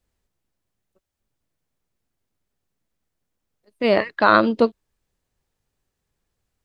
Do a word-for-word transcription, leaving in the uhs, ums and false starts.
ऐसे यार काम तो।